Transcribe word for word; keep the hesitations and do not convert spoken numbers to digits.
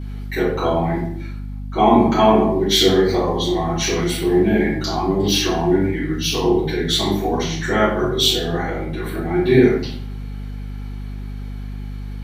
kept calling Kama, which Sarah thought was an odd choice for a name. Kama was strong and huge, so it would take some force to trap her, but Sarah had a different idea.